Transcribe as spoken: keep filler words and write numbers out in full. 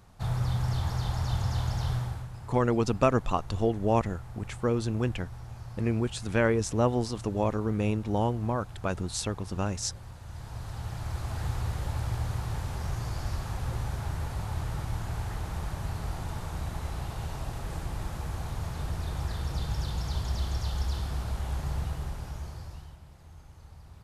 The corner was a butter pot to hold water, which froze in winter, and in which the various levels of the water remained long marked by those circles of ice.